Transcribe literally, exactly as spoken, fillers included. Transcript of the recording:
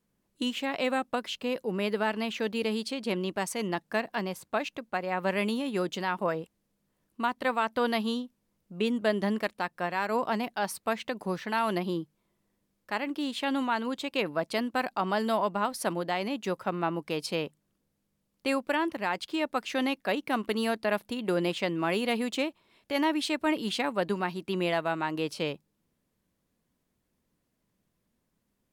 ઈશા એવા પક્ષ કે ઉમેદવારને શોધી રહી છે જેમની પાસે નક્કર અને સ્પષ્ટ પર્યાવરણીય યોજના હોય. માત્ર વાતો નહીં, બિનબંધન કરતા કરારો અને અસ્પષ્ટ ઘોષણાઓ નહીં. કારણ કે ઈશાનું માનવું છે કે વચન પર અમલનો અભાવ સમુદાયને જોખમમાં મૂકે છે. તે ઉપરાંત રાજકીય પક્ષોને કઈ કંપનીઓ તરફથી ડોનેશન મળી રહ્યું છે તેના વિશે પણ ઈશા વધુ માહિતી મેળવવા માંગે છે.